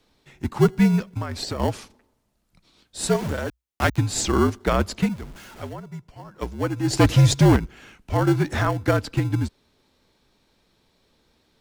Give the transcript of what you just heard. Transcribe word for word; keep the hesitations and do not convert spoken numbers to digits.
equipping myself so that I can serve God's kingdom. I want to be part of what it is that he's doing. Part of it, how God's kingdom is